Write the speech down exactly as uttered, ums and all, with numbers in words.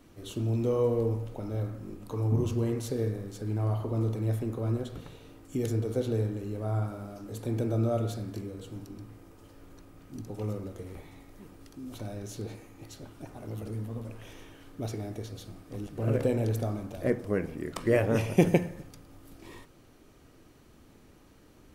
Su mundo, cuando, como Bruce Wayne, se, se vino abajo cuando tenía cinco años y desde entonces le, le lleva, está intentando darle sentido. Es un, un poco lo, lo que... O sea, es, es... Ahora me perdí un poco, pero básicamente es eso. El ponerte en el estado mental. Eh, pues, yeah.